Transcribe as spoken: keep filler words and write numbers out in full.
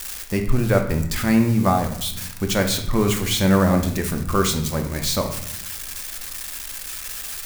They put it up in tiny vials, which I suppose were sent around to different persons like myself.